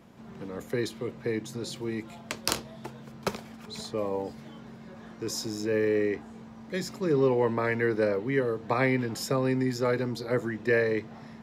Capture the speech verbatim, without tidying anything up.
in our Facebook page this week. So this is a basically a little reminder that we are buying and selling these items every day.